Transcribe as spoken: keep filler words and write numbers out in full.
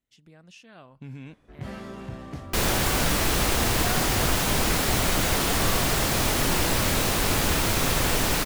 should be on the show. Mm-hmm. And